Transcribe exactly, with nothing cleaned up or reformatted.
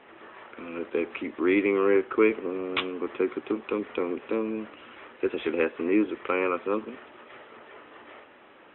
And let that keep reading real quick. And we'll take a tum tum tum tum. Guess I should have some music playing or something.